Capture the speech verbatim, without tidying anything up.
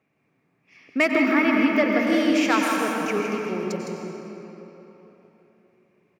मैं तुम्हारे भीतर वही शाश्वत ज्योति को जगूं।